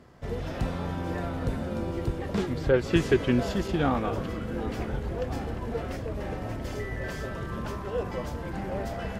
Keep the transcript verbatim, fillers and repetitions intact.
Celle-ci, c'est une six cylindres.